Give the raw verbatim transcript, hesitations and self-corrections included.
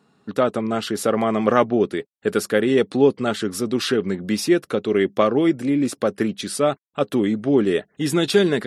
Результатом нашей с Арманом работы это скорее плод наших задушевных бесед, которые порой длились по три часа, а то и более. Изначально,